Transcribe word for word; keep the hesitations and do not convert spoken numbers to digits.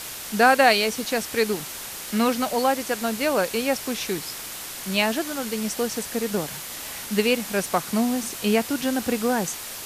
Да-да, я сейчас приду. Нужно уладить одно дело, и я спущусь. Неожиданно донеслось из коридора. Дверь распахнулась, и я тут же напряглась.